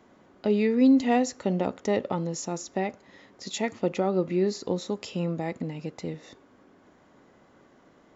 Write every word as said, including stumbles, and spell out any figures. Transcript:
A urine test conducted on the suspect to check for drug abuse also came back negative